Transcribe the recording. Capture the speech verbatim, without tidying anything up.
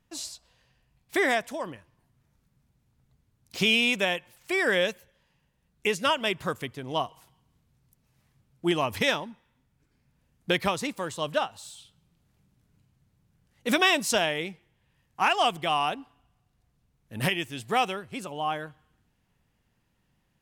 Fear hath torment. He that feareth is not made perfect in love. We love him because he first loved us. If a man say, I love God, and hateth his brother, he's a liar.